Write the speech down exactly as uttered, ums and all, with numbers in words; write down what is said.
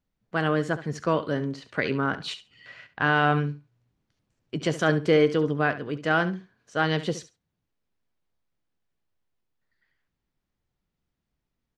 when I was up in Scotland, pretty much. Um, it just undid all the work that we'd done. So and I've just